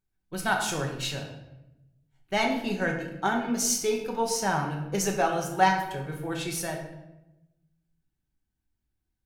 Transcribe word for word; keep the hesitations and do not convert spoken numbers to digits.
was not sure he should. Then he heard the unmistakable sound of Isabella's laughter before she said,